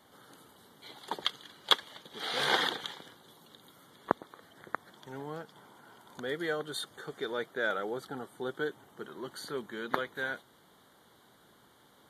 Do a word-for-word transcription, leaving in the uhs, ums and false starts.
You know what? Maybe I'll just cook it like that. I was going to flip it, but it looks so good like that.